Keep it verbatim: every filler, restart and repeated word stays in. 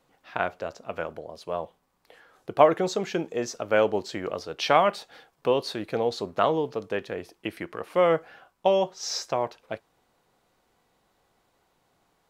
have that available as well. The power consumption is available to you as a chart, but you can also download that data if you prefer, or start a